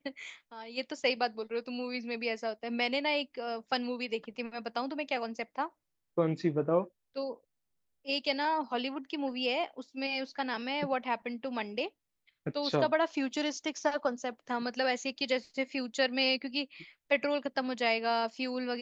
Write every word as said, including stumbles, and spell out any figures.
हाँ, ये तो सही बात बोल रहे हो, तो मूवीज में भी ऐसा होता है। मैंने ना एक फन मूवी देखी थी, मैं बताऊं तुम्हें क्या कॉन्सेप्ट था। कौन सी बताओ। तो एक है ना, हॉलीवुड की मूवी है, उसमें उसका नाम है व्हाट हैपेंड टू मंडे। तो अच्छा। उसका बड़ा फ्यूचरिस्टिक सा कॉन्सेप्ट था, मतलब ऐसे कि जैसे फ्यूचर में, क्योंकि पेट्रोल खत्म हो जाएगा, फ्यूल